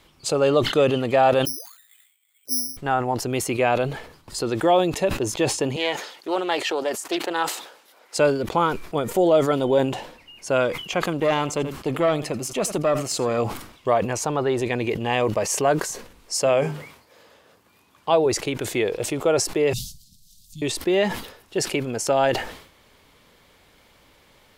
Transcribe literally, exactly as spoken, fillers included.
so they look good in the garden. No one wants a messy garden. So the growing tip is just in here. You want to make sure that's deep enough so that the plant won't fall over in the wind. So chuck them down so the growing tip is just above the soil. Right, now some of these are going to get nailed by slugs, so I always keep a few. If you've got a spare few spare, just keep them aside.